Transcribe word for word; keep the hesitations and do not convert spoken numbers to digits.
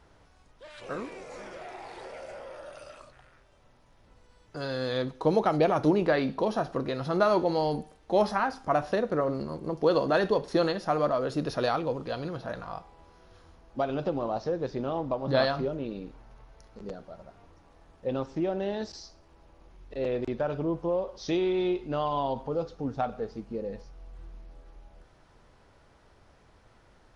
Eh, ¿Cómo cambiar la túnica y cosas? Porque nos han dado como cosas para hacer, pero no, no puedo. Dale tu opciones, Álvaro, a ver si te sale algo, porque a mí no me sale nada. Vale, no te muevas, ¿eh? Que si no, vamos ya, a la opción y... ya parda. En opciones... Editar grupo... Sí, no, puedo expulsarte si quieres.